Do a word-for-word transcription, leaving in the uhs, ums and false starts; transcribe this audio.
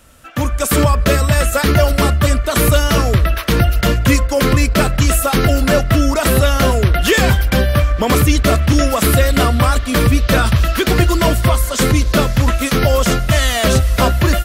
Porque a sua beleza é uma tentação que complica, atiça o meu coração. Yeah! Mamacita, tua cena marca e fica. Vem comigo, não faças fita, porque hoje